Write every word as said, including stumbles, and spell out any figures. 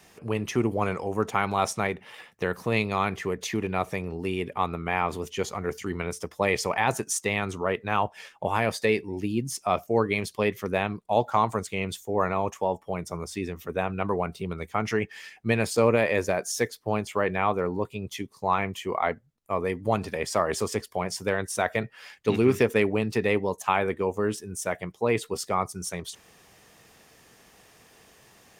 win two to one in overtime last night. They're clinging on to a two to nothing lead on the Mavs with just under three minutes to play. So as it stands right now, Ohio State leads uh, four games played for them, all conference games, four and oh, twelve points on the season for them. Number one team in the country. Minnesota is at six points right now. They're looking to climb to, I Oh, they won today. Sorry. So six points. So they're in second. Duluth, mm-hmm. if they win today, will tie the Gophers in second place. Wisconsin, same story.